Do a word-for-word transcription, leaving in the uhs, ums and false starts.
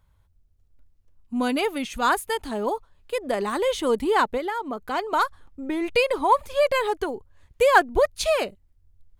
મને વિશ્વાસ ન થયો કે દલાલે શોધી આપેલા આ મકાનમાં બિલ્ટ ઇન હોમ થિયેટર હતું. તે અદ્ભુત છે!